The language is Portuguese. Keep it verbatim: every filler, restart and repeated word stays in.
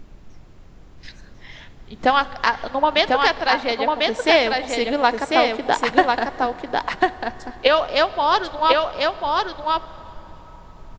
Então, a, a, no momento então, que a tragédia a, acontecer, eu consigo ir lá catar o que dá. Eu, eu moro numa... Eu, eu moro numa...